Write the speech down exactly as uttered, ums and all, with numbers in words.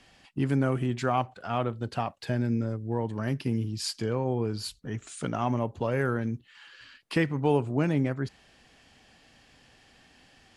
even though he dropped out of the top ten in the world ranking, he still is a phenomenal player and capable of winning every